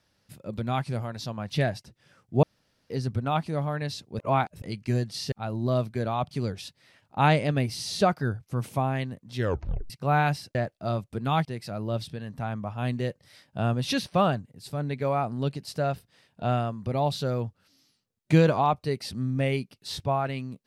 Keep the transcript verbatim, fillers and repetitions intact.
a binocular harness on my chest. What is a binocular harness without a good set? I love good oculars. I am a sucker for fine glass set of binoculars. I love spending time behind it. Um, it's just fun. It's fun to go out and look at stuff, um, but also good optics make spotting